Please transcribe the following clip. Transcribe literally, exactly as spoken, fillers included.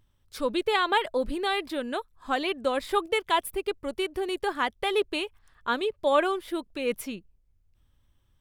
ছবিতে আমার অভিনয়ের জন্য হলের দর্শকদের কাছ থেকে প্রতিধ্বনিত হাততালি পেয়ে আমি পরম সুখ পেয়েছি।